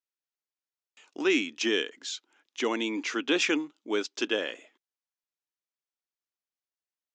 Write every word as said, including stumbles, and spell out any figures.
Lee Jiggs, joining tradition with today.